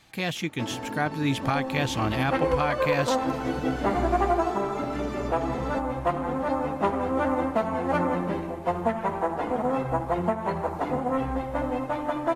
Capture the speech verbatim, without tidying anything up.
You can subscribe to these podcasts on Apple Podcasts.